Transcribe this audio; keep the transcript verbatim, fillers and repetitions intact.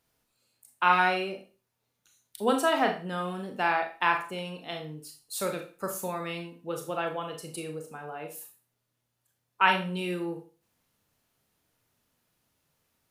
I once I had known that acting and sort of performing was what I wanted to do with my life, I knew